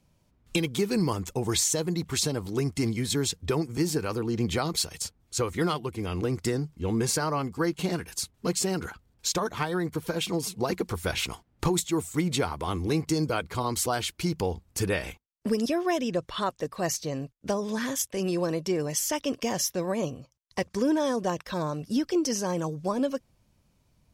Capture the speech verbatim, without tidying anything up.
In a given month, over seventy percent of LinkedIn users don't visit other leading job sites. So if you're not looking on LinkedIn, you'll miss out on great candidates like Sandra. Start hiring professionals like a professional. Post your free job on linkedin dot com slash people today. When you're ready to pop the question, the last thing you want to do is second guess the ring. At Blue Nile dot com, you can design a one of a